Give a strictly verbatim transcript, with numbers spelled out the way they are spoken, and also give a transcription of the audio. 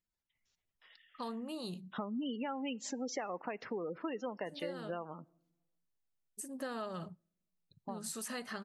好腻，好腻，要命，吃不下，我快吐了，会有这种感觉，你知道真的吗？真的，那种哇，蔬菜汤